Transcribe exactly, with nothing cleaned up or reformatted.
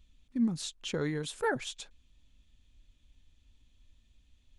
You must show yours first.